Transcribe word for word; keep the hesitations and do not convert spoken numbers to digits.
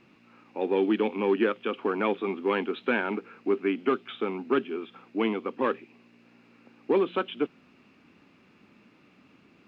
although we don't know yet just where Nelson's going to stand with the Dirks and Bridges wing of the party. Well, as such...